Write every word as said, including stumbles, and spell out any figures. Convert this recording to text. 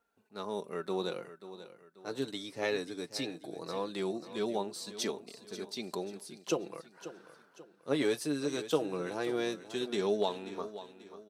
然后耳朵的耳朵的耳朵，他就离开了这个晋国，然后流流亡十九年。这个晋公子重耳，然后有一次这个重耳他因为就是流亡嘛，